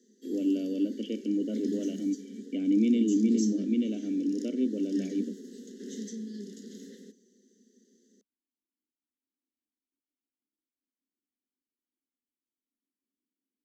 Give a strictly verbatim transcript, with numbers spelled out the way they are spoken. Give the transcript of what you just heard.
ولا ولا انت شايف المدرب هو الاهم؟ يعني مين ال... مين الم... مين الاهم، المدرب ولا اللعيبه؟